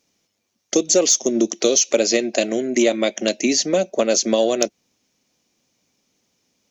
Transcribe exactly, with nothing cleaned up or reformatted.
Tots els conductors presenten un diamagnetisme quan es mouen a